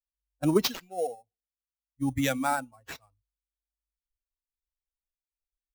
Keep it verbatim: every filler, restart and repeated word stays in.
And which is more, you'll be a man, my son.